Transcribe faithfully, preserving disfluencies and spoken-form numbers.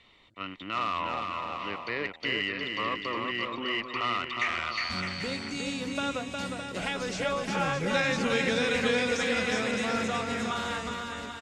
And now, the Big D and Bubba Weekly Podcast. Big D and Bubba have a show.